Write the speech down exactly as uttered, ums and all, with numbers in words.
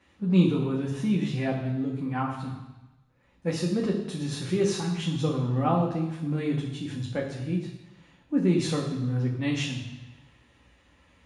But neither were the thieves he had been looking after. They submitted to the severe sanctions of immorality familiar to Chief Inspector Heat with a certain resignation.